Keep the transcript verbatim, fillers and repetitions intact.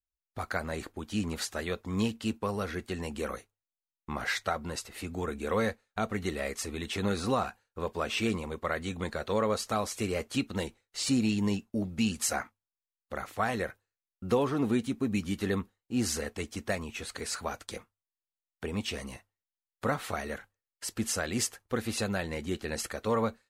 пока на их пути не встает некий положительный герой. Масштабность фигуры героя определяется величиной зла, воплощением и парадигмой которого стал стереотипный серийный убийца. Профайлер должен выйти победителем из этой титанической схватки. Примечание. Профайлер — специалист, профессиональная деятельность которого